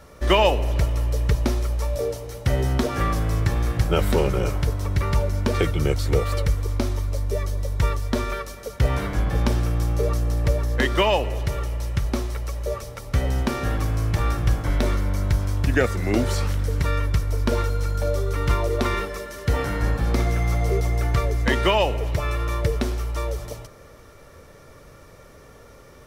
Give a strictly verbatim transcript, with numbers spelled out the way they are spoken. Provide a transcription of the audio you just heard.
Go! Not far now. Take the next left. Hey, go! You got some moves. Hey, go!